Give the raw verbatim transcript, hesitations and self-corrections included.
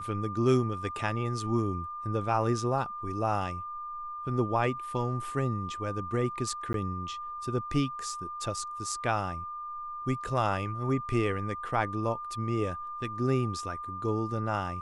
From the gloom of the canyon's womb, in the valley's lap we lie. From the white foam fringe where the breakers cringe, to the peaks that tusk the sky. We climb and we peer in the crag-locked mere that gleams like a golden eye.